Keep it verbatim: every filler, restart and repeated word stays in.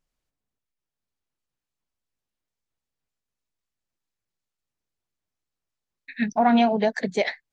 Mm, orang yang udah kerja.